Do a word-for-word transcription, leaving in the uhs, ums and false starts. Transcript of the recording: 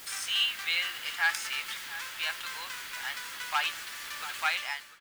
see where it has saved. We have to go and find, good file and